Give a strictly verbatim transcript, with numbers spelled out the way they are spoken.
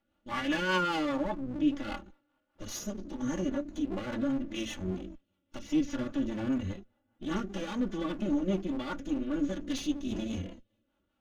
Viola रब्बी का, तो सब तुम्हारे रब की बारगाह में पेश होंगे। तफसीर सिरातुल जनान में है, यहाँ क़यामत वाक़ई होने के बाद की मंजर कशी की गई है।